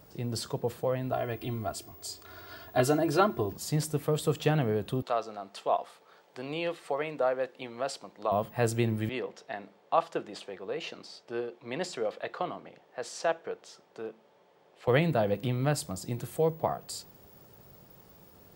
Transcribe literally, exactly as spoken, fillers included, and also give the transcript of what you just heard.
in the scope of foreign direct investments. As an example, since the first of January two thousand twelve, the new foreign direct investment law has been revealed, and after these regulations, the Ministry of Economy has separated the foreign direct investments into four parts.